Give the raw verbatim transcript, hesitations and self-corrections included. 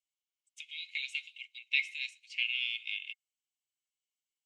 Supongo que lo saco por contexto de escuchar a, a